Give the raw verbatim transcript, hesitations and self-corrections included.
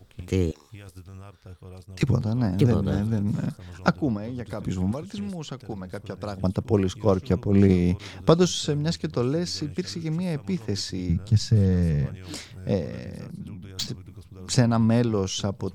Τι. Τίποτα, ναι, Τίποτα. δεν, δεν, δεν. Ακούμε για κάποιους βομβαρδισμούς, ακούμε κάποια πράγματα πολύ σκόρπια, πολύ... Πάντως, μιας και το λες, υπήρξε και μια επίθεση και σε, ε, σε, σε ένα μέλος από